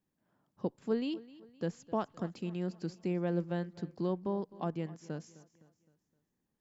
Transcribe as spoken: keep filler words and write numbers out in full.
Hopefully, the sport continues to stay relevant to global audiences.